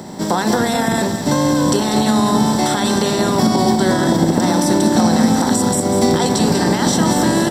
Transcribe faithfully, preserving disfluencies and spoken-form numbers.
Bondurant, Daniel, Pinedale, Boulder, and I also do culinary classes. I do international food.